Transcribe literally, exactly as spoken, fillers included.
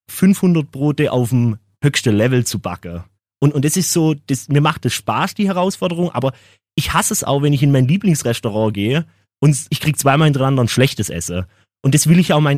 fünfhundert Brote auf dem höchsten Level zu backen. Und, und das ist so, das, mir macht das Spaß, die Herausforderung, aber ich hasse es auch, wenn ich in mein Lieblingsrestaurant gehe und ich krieg zweimal hintereinander ein schlechtes Essen. Und das will ich auch mein,